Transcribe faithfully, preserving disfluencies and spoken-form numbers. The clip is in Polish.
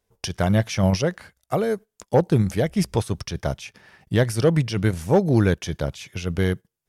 czytania książek, ale o tym, w jaki sposób czytać, jak zrobić, żeby w ogóle czytać, żeby